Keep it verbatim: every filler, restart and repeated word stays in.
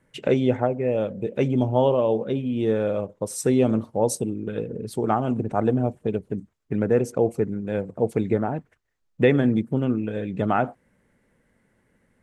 مش اي حاجه باي مهاره او اي خاصيه من خواص ال- سوق العمل بنتعلمها في في في المدارس او في ال- او في الجامعات. دايما بيكون ال- الجامعات